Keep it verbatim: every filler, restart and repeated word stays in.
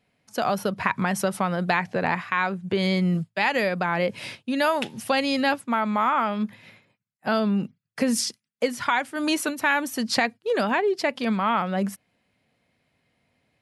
To also pat myself on the back that I have been better about it. You know, funny enough, my mom, um, because it's hard for me sometimes to check, you know, how do you check your mom? Like,